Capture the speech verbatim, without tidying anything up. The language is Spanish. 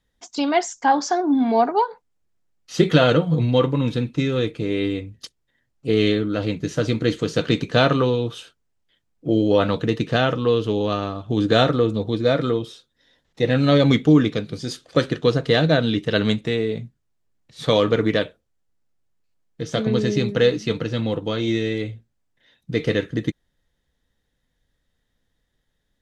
¿Streamers causan morbo? Sí, claro, un morbo en un sentido de que eh, la gente está siempre dispuesta a criticarlos o a no criticarlos o a juzgarlos, no juzgarlos. Tienen una vida muy pública, entonces cualquier cosa que hagan literalmente se va a volver viral. Está como ese siempre, Mm, siempre ese morbo ahí de, de querer criticar.